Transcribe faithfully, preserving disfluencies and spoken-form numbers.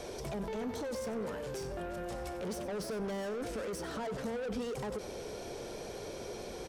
and ample sunlight. It is also known for its high quality agriculture.